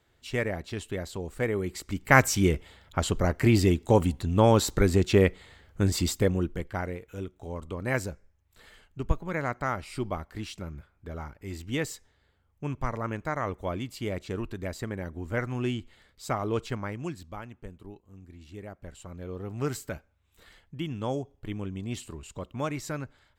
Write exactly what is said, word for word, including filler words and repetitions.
cere acestuia să ofere o explicație asupra crizei covid nouăsprezece în sistemul pe care îl coordonează. După cum relata Shubha Krishnan de la S B S, un parlamentar al coaliției a cerut de asemenea guvernului să aloce mai mulți bani pentru îngrijirea persoanelor în vârstă. Din nou, primul ministru Scott Morrison